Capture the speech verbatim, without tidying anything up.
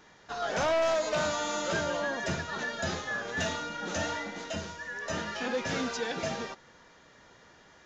Şuradaki ince.